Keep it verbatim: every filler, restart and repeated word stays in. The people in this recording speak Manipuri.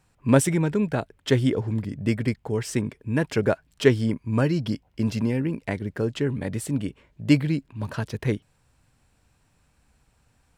ꯃꯁꯤꯒꯤ ꯃꯇꯨꯡꯗ ꯆꯍꯤ ꯑꯍꯨꯝꯒꯤ ꯗꯤꯒ꯭ꯔꯤ ꯀꯣꯔꯁꯁꯤꯡ ꯅꯠꯇ꯭ꯔꯒ ꯆꯍꯤ ꯃꯔꯤꯒꯤ ꯏꯟꯖꯤꯅꯤꯌꯔꯤꯡ ꯑꯦꯒ꯭ꯔꯤꯀꯜꯆꯔ ꯃꯦꯗꯤꯁꯤꯟꯒꯤ ꯗꯤꯒ꯭ꯔꯤ ꯃꯈꯥ ꯆꯠꯊꯩ꯫